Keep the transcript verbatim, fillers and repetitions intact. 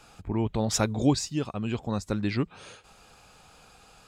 Apollo a tendance à grossir à mesure qu'on installe des jeux.